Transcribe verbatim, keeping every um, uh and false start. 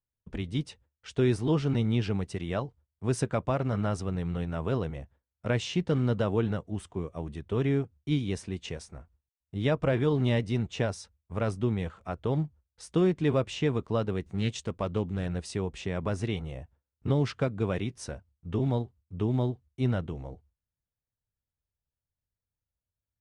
предупредить, что изложенный ниже материал, высокопарно названный мной новеллами, рассчитан на довольно узкую аудиторию, и, если честно, я провел не один час в раздумьях о том, стоит ли вообще выкладывать нечто подобное на всеобщее обозрение, но уж, как говорится, думал, думал и надумал.